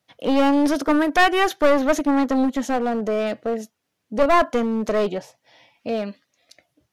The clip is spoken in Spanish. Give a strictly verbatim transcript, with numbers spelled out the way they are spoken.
Y en sus comentarios, pues básicamente muchos hablan de, pues, debate entre ellos. Eh,